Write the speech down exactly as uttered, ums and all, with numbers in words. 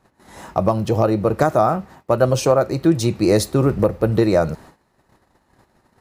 Abang Johari berkata, pada mesyuarat itu G P S turut berpendirian.